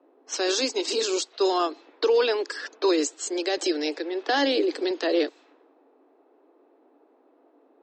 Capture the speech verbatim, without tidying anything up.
в своей жизни вижу, что троллинг, то есть негативные комментарии или комментарии